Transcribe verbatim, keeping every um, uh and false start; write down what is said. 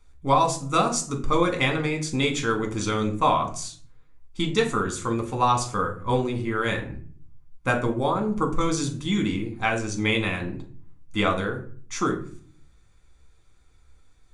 Whilst thus the poet animates nature with his own thoughts, he differs from the philosopher only herein, that the one proposes beauty as his main end, the other truth.